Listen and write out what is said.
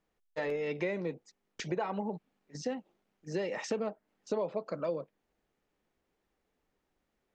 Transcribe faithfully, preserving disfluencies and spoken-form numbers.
جامد، مش بدعمهم. ازاي؟ ازاي احسبها؟ احسبها وفكر الاول.